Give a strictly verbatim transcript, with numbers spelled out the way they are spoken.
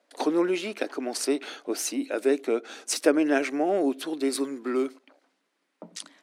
chronologique a commencé aussi avec euh, cet aménagement autour des zones bleues.